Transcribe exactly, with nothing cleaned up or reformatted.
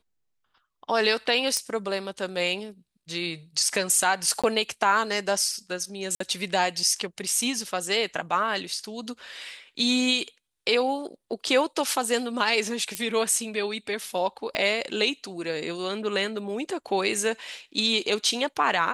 Olha, eu tenho esse problema também de descansar, desconectar, né, das, das minhas atividades que eu preciso fazer, trabalho, estudo. E eu, o que eu tô fazendo mais, acho que virou assim meu hiperfoco, é leitura. Eu ando lendo muita coisa e eu tinha parado.